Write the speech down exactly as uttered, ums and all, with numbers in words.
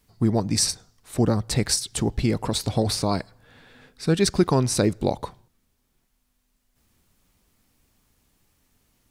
we want this footer text to appear across the whole site. So just click on Save Block.